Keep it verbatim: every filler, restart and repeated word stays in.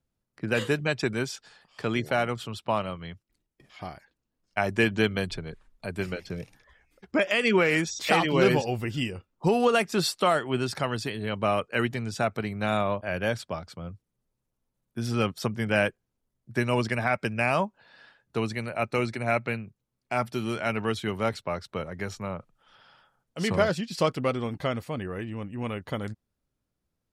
Because I did mention this. Khalif Adams from Spawn on me. Hi. I did did mention it. I did mention it. But anyways, Chopped anyways, liver over here. Who would like to start with this conversation about everything that's happening now at Xbox, man? This is a, something that didn't know was going to happen now. That was gonna. I thought it was going to happen after the anniversary of Xbox, but I guess not. I mean, so, Paris, you just talked about it on Kind of Funny, right? You want you want to kind of